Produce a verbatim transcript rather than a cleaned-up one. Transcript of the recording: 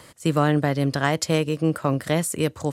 Sie wollen bei dem dreitägigen Kongress ihr Profil